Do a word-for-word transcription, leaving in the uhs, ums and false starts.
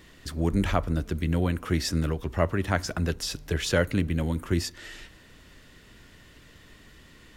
It wouldn't happen, that there'd be no increase in the local property tax, and that there'd certainly be no increase